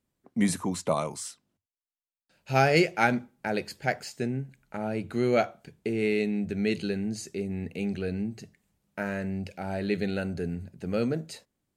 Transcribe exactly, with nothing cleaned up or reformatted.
musical styles. Hi, I'm Alex Paxton. I grew up in the Midlands in England and I live in London at the moment.